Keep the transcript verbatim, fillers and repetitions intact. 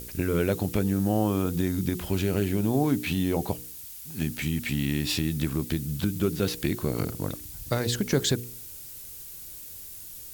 le, l'accompagnement des, des projets régionaux et puis encore et puis, et puis essayer de développer d'autres aspects, quoi. Voilà. Bah, est-ce que tu acceptes